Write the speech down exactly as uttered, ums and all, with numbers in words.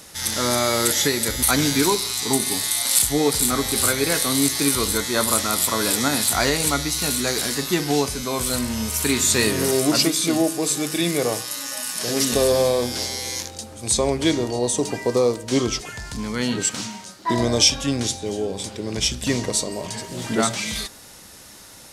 э, шейвер. Они берут руку, волосы на руке проверяют, он не стрижет, говорит, я обратно отправляю, знаешь. А я им объясняю, для какие волосы должен стричь шейвер. Ну, лучше Объясни. всего после триммера, потому конечно. что на самом деле волосок попадает в дырочку. Ну, конечно. Именно щетинистые волосы, именно щетинка сама. Да.